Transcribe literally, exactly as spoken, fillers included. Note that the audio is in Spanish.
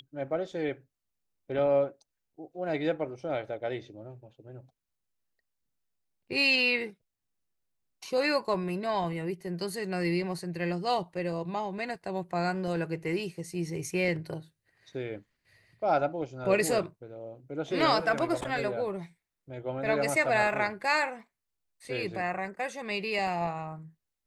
Me parece, pero u- un alquiler por persona está carísimo, ¿no? Más o menos. Y yo vivo con mi novio, ¿viste? Entonces nos dividimos entre los dos, pero más o menos estamos pagando lo que te dije, sí, seiscientos. Sí. Ah, tampoco es una Por locura, eso, pero, pero sí, me no, parece que me tampoco es una convendría, locura. me Pero convendría aunque más sea para armarlo. arrancar, Sí, sí, sí. para arrancar yo me iría.